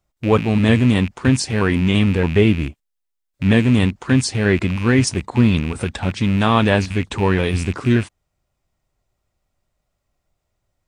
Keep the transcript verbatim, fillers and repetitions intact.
What will Meghan and Prince Harry name their baby? Meghan and Prince Harry could grace the Queen with a touching nod as Victoria is the clear